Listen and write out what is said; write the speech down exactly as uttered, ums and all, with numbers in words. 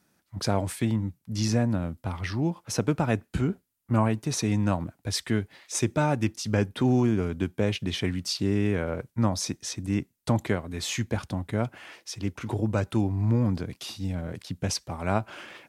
Donc ça en fait une dizaine par jour. Ça peut paraître peu, mais en réalité, c'est énorme parce que c'est pas des petits bateaux de pêche, des chalutiers. Euh, non, c'est, c'est des tankers, des super tankers. C'est les plus gros bateaux au monde qui, euh, qui passent par là.